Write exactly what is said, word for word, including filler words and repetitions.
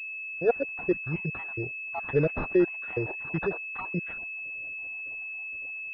what did you do? And I say, you just